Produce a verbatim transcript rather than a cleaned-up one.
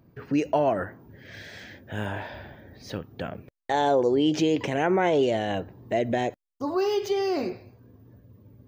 We are. Uh, so dumb. Uh, Luigi, can I have my, uh, bed back? Luigi!